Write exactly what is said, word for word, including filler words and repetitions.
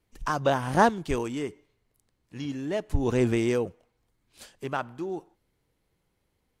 Abraham qui est il est pour réveiller. Et m'abdou